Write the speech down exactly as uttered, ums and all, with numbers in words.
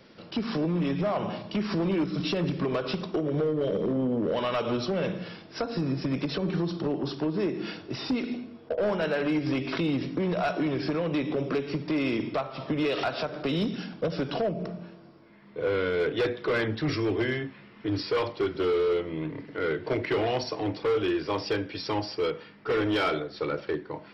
qui fournit les armes, qui fournit le soutien diplomatique au moment où on, où on en a besoin. Ça, c'est des questions qu'il faut se poser. Si on analyse les crises une à une selon des complexités particulières à chaque pays, on se trompe. Euh, il y a quand même toujours eu une sorte de euh, concurrence entre les anciennes puissances coloniales sur l'Afrique.